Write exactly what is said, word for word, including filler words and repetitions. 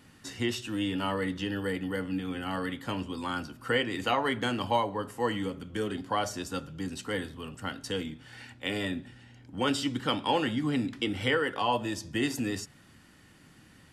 history and already generating revenue and already comes with lines of credit. It's already done the hard work for you of the building process of the business credit is what I'm trying to tell you. And once you become owner, you in- inherit all this business.